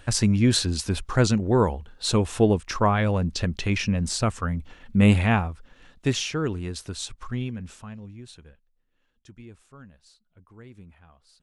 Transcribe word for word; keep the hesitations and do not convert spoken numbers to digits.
Passing uses this present world, so full of trial and temptation and suffering, may have, this surely is the supreme and final use of it, to be a furnace, a graving house,